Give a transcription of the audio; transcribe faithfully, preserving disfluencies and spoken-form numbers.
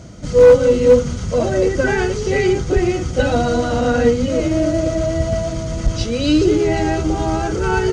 Ой, ой, та ще й питає, чи є мораль